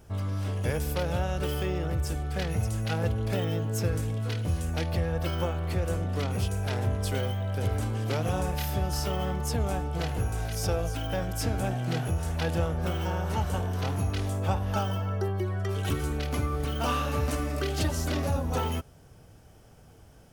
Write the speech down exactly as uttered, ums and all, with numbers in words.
If I had a feeling to paint, I'd paint it. I'd get a bucket and brush and drip it. But I feel so empty right now, so empty right now. I don't know how, ha ha ha ha.